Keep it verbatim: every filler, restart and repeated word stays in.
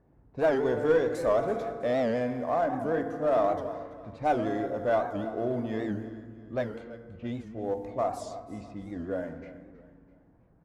Today we're very excited, and I'm very proud to tell you about the all-new Link G four Plus E C U range.